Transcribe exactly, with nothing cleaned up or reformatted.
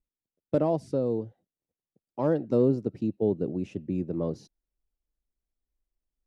But also, aren't those the people that we should be the most